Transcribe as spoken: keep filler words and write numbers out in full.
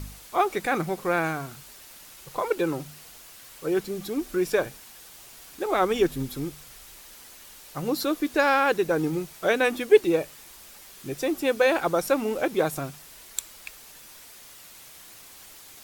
ɔnkeka ne ho koraa. Ɛkɔm de no, ɔyɛ tuntum firi sɛ ne maame yɛ tuntum. Ahosuo fitaa deda ne mu. Ɔyɛ nantwi bi deɛ. Ne tenten bɛyɛ abasa mu aduasa.